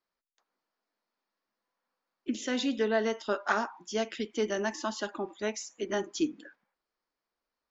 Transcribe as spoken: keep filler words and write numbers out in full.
Il s'agit de la lettre A diacritée d'un accent circonflexe et d'un tilde.